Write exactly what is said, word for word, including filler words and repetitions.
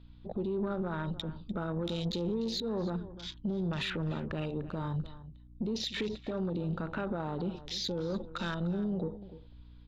kuhuribwa abantu ba burengye bw'izooba n'omu mashoma ga Uganda. Disitulikiti omuri nka Kabale, Kisoro, Kanungu